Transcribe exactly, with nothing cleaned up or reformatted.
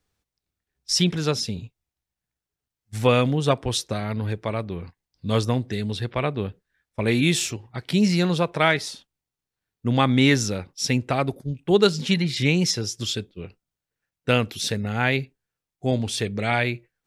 Simples assim. Vamos apostar no reparador. Nós não temos reparador. Falei isso há quinze anos atrás. Numa mesa, sentado com todas as diligências do setor. Tanto o Senai, como o Sebrae,